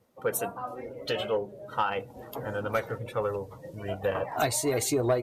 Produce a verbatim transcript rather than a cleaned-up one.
puts a digital high, and then the microcontroller will read that. I see. I see a light